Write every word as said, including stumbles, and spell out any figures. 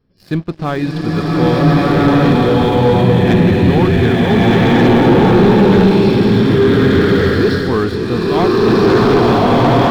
sympathized with the poor and ignored their own. This verse does not